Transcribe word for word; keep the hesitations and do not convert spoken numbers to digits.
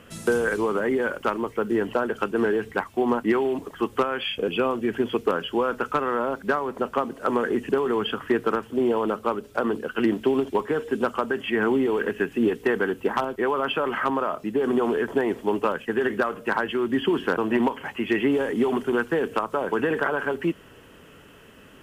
الوضعيه تاع المطلبيه نتاع اللي قدمها رئاسه الحكومه يوم ستة عشر جانفي ألفين وستة عشر، وتقرر دعوه نقابه امن رئيس الدوله والشخصيات الرسميه ونقابه امن اقليم تونس وكافه النقابات الجهويه والاساسيه التابعه للاتحاد الى وضع الشاره الحمراء بدايه من يوم الاثنين ثمانية عشر. كذلك دعوه الاتحاد الجوي بسوسه تنظيم وقفه احتجاجيه يوم الثلاثاء تسعة عشر، وذلك على خلفيه